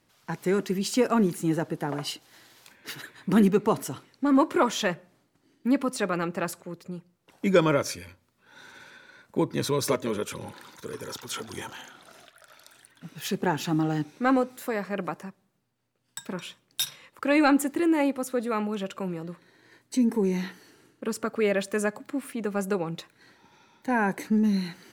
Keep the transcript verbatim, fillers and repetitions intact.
A ty oczywiście o nic nie zapytałeś. Bo niby po co? Mamo, proszę. Nie potrzeba nam teraz kłótni. Iga ma rację. Kłótnie są ostatnią rzeczą, której teraz potrzebujemy. Przepraszam, ale... Mamo, twoja herbata. Proszę. Wkroiłam cytrynę i posłodziłam łyżeczką miodu. Dziękuję. Rozpakuję resztę zakupów i do was dołączę. Tak, my...